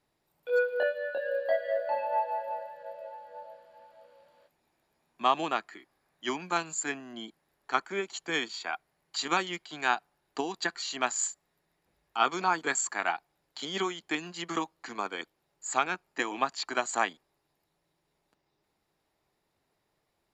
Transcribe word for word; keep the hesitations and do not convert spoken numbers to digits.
まもなくよんばん線に各駅停車千葉行きが到着します。危ないですから黄色い点字ブロックまで下がってお待ちください。